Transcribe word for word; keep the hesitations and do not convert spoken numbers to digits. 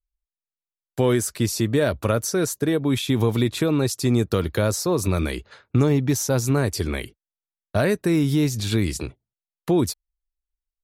Поиски себя — процесс, требующий вовлеченности не только осознанной, но и бессознательной. А это и есть жизнь. Путь,